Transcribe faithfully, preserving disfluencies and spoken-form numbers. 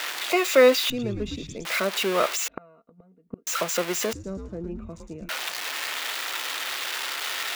At first, gym memberships and car tune-ups are among the goods or services now turning costlier.